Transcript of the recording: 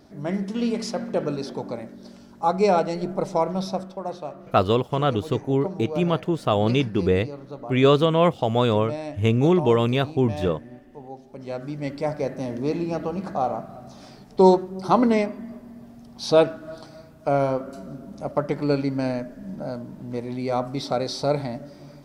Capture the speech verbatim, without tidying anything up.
Mentally acceptable इसको करें। आगे आ जाए जी परफॉर्मेंस ऑफ थोड़ा सा কাজলখনা দুচকুৰ এটিমাথু চাৱনিত ডুবে প্ৰিয়জনৰ সময়ৰ হেঙুল বৰণীয়া সূৰ্য। पंजाबी में क्या कहते हैं, वेलियां तो नहीं खा रहा। तो हमने सर पर्टिकुलरली मैं आ, मेरे लिए आप भी सारे सर हैं,